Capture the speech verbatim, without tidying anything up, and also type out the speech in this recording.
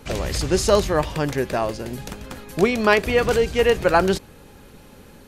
Anyway, so this sells for a hundred thousand. We might be able to get it, but I'm just